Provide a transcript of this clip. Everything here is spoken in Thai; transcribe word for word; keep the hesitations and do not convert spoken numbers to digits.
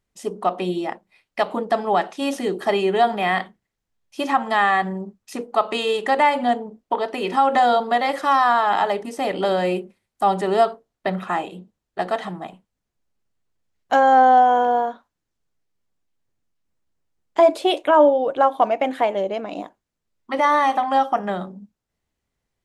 สิบกว่าปีอะกับคุณตำรวจที่สืบคดีเรื่องเนี้ยที่ทำงานสิบกว่าปีก็ได้เงินปกติเท่าเดิมไม่ได้ค่าอะไรพิเศษเลยตองจะเลือกเป็นใครแล้วก็ทำไมเออไอ้ที่เราเราขอไม่เป็นใครเลยได้ไหมอ่ะไม่ได้ต้องเลือกคนหนึ่ง